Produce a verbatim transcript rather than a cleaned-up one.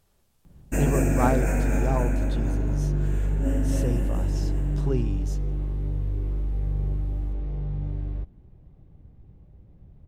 We would write to yell to Jesus, save us, please.